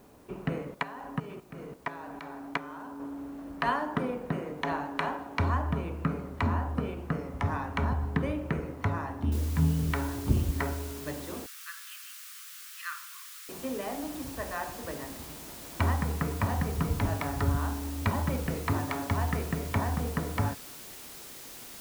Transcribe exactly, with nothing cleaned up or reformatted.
लय में किस प्रकार से बजाना है।